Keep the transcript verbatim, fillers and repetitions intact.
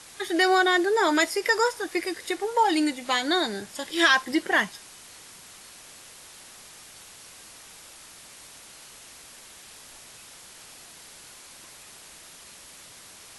Acho demorado não, mas fica gostoso. Fica tipo um bolinho de banana, só que rápido e prático.